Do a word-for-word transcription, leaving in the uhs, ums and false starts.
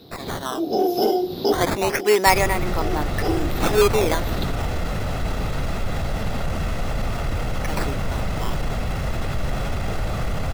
거친의 급을 마련하는 것만큼 세를 넘기.